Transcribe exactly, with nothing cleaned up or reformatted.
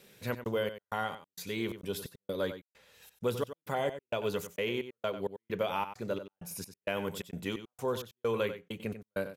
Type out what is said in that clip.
in terms of wearing a heart on the sleeve, I'm just thinking about, like, was there a part that was afraid, that worried about asking the lads to sit down with you and do it first show, like, taking uh,